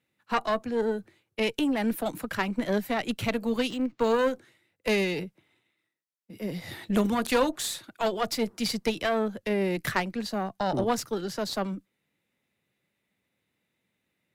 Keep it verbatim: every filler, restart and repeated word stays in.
har oplevet øh, en eller anden form for krænkende adfærd i kategorien både øh, øh, lumre jokes over til deciderede øh, krænkelser og mm. overskridelser, som